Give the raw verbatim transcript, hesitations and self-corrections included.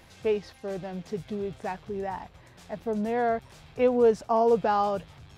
space for them to do exactly that. And from there, it was all about